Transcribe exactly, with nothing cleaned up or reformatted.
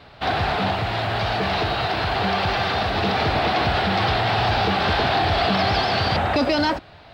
Campeonato